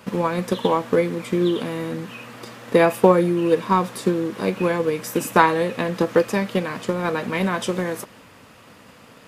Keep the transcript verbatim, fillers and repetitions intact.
wanting to cooperate with you, and therefore you would have to like wear wigs to style it and to protect your natural hair. Like my natural hair is